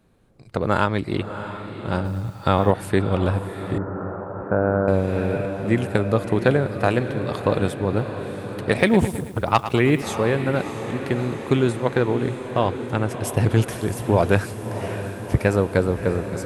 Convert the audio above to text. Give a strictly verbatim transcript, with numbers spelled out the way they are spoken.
طب انا اعمل ايه؟ آه، اروح فين ولا هبقى فين؟ فدي اللي كانت ضغط، وبالتالي اتعلمت من اخطاء الاسبوع ده. الحلو في عقليتي شويه ان انا يمكن كل اسبوع كده بقول ايه، اه انا استهبلت في الاسبوع ده في كذا وكذا وكذا وكذا.